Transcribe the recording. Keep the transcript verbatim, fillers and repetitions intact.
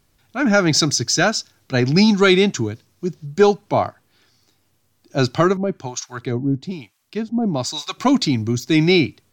I'm having some success, but I leaned right into it with Built Bar as part of my post-workout routine. It gives my muscles the protein boost they need.